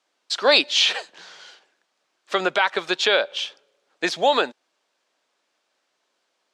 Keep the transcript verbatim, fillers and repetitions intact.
screech from the back of the church. This woman